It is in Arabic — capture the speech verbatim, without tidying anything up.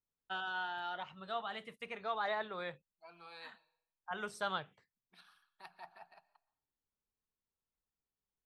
آه راح مجاوب عليه، تفتكر جاوب عليه قال له ايه؟ قال له ايه؟ قال له السمك.